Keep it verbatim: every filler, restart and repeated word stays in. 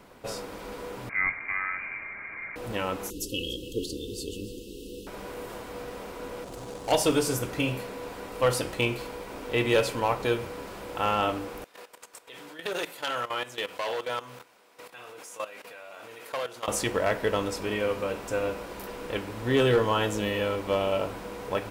Yeah, it's, it's kind of a personal decision. Also, this is the pink, fluorescent pink A B S from Octave. Um, it really kind of reminds me of bubblegum. It kind of looks like, uh, I mean, the color's not super accurate on this video, but uh, it really reminds me of uh, like